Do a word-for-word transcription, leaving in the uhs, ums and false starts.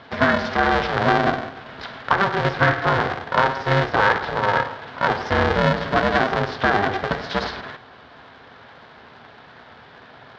I don't think it's very funny. I've seen this actual, I've seen this when it is on stage, but it's just